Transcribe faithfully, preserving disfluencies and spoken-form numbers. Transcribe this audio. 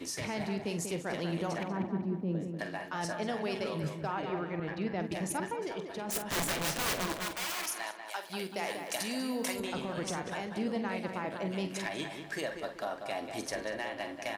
can do things differently. You don't have to do things um, in a way that you thought you were going to do them, because sometimes it just of you that do a corporate job and do the nine to five and make